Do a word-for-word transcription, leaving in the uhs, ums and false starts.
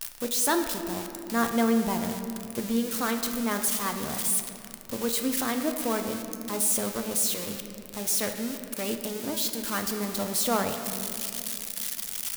which some people, not knowing better, would be inclined to pronounce fabulous, but which we find recorded as sober history by certain great English and continental historians.